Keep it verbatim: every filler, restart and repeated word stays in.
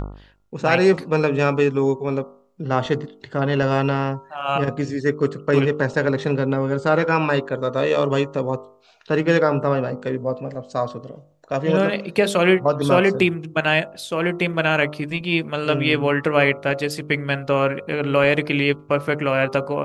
वो सारे लाइक। मतलब जहाँ पे लोगों को मतलब लाशें ठिकाने लगाना या किसी से कुछ पैसे पैसा कलेक्शन करना वगैरह सारे काम माइक करता था। ये और भाई था बहुत तरीके से काम था भाई, माइक का भी बहुत मतलब साफ सुथरा, काफी इन्होंने मतलब क्या सॉलिड बहुत दिमाग सॉलिड से। टीम बनाए सॉलिड टीम बना रखी थी कि मतलब ये हम्म। वॉल्टर वाइट था, जेसी पिंकमैन था, और लॉयर के लिए परफेक्ट लॉयर था।